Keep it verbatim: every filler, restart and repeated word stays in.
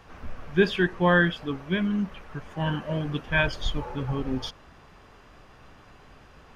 This requires the women to perform all the tasks of the hotel staff.